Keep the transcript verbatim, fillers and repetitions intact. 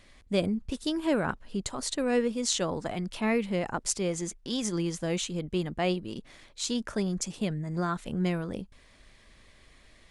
Then, picking her up, he tossed her over his shoulder and carried her upstairs as easily as though she had been a baby, she clinging to him and laughing merrily.